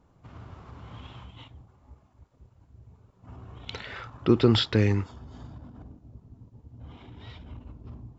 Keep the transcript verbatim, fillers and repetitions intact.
Тут een steen.